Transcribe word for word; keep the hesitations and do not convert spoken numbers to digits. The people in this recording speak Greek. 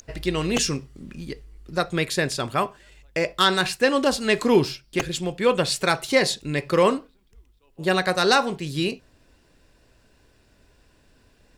επικοινωνήσουν, that makes sense somehow, ε, ανασταίνοντας νεκρούς και χρησιμοποιώντας στρατιές νεκρών για να καταλάβουν τη γη